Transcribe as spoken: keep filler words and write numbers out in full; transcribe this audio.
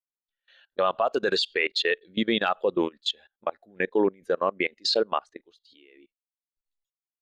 Gran parte delle specie vive in acqua dolce, ma alcune colonizzano ambienti salmastri costieri.